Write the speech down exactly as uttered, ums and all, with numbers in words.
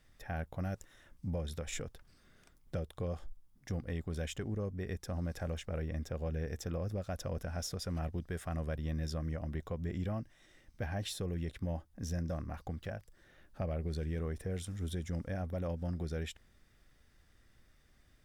ترک کند بازداشت شد. دادگاه جمعه گذشته او را به اتهام تلاش برای انتقال اطلاعات و قطعات حساس مربوط به فناوری نظامی آمریکا به ایران به هشت سال و یک ماه زندان محکوم کرد. خبرگزاری رویترز روز جمعه اول آبان گزارش